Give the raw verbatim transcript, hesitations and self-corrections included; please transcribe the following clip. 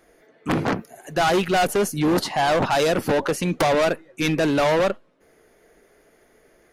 The eyeglasses used have higher focusing power in the lower